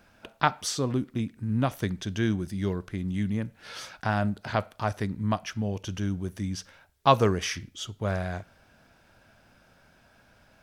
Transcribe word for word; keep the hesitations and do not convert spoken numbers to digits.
absolutely nothing to do with the European Union and have, I think, much more to do with these other issues where